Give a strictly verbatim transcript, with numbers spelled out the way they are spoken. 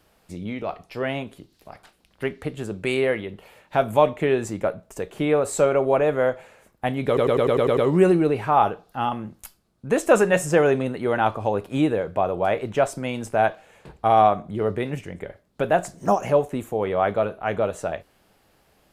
You like drink, you like drink pitchers of beer, you have vodkas, you got tequila, soda, whatever, and you go, go, go, go, go, go really, really hard. Um, this doesn't necessarily mean that you're an alcoholic either, by the way. It just means that um, you're a binge drinker. But that's not healthy for you, I got I got to say.